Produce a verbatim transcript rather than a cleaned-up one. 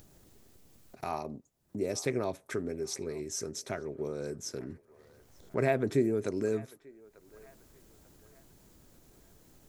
Um, yeah, it's taken off tremendously since Tiger Woods. And what happened to you with the live?